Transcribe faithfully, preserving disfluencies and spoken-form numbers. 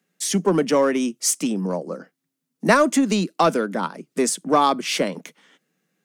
supermajority steamroller. Now to the other guy, this Rob Schenck.